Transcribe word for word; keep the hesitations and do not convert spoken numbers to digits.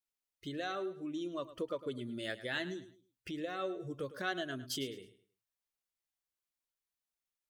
Pilau hulimwa kutoka kwenye mmea gani? Pilau hutokana na mchele.